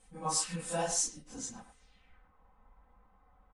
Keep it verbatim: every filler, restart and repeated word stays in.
We must confess it does not.